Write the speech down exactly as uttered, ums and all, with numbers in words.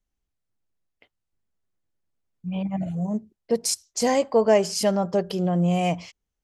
ねえ、ほんとちっちゃい子が一緒の時のね、